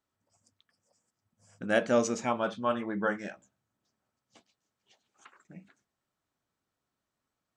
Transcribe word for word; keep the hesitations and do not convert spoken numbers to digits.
And that tells us how much money we bring in.